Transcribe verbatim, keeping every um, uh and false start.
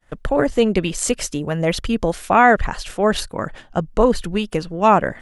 A poor thing to be sixty when there's people far past fourscore, a boast weak as water.